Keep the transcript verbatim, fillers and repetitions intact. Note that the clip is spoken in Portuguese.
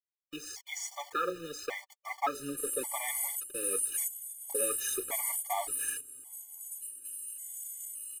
Isso não está no meu site. Por acaso nunca comparei muito com outros, com outros supermercados.